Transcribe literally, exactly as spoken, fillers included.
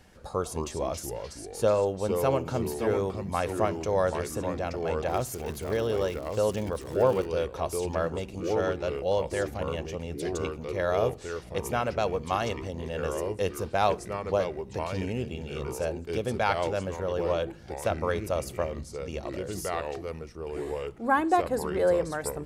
person, person to us. To us. So when so someone comes so through comes my front door, they're sitting down at my desk, it's really like desk. building rapport really with the customer, making sure that all of their financial needs are taken care of. It's not about what my opinion is, it's about it's what, what the community needs, and giving back to them is really what separates us from the others. Giving back to them is really what Rhinebeck has really immersed them